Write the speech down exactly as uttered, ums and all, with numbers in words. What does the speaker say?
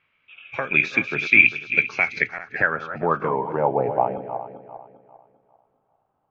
partly supersedes the classic Paris-Bordeaux railway line.